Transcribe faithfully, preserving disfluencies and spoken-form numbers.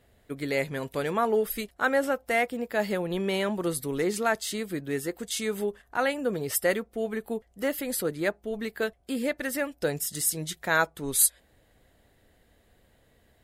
O Guilherme Antônio Maluf, a mesa técnica reúne membros do Legislativo e do Executivo, além do Ministério Público, Defensoria Pública e representantes de sindicatos.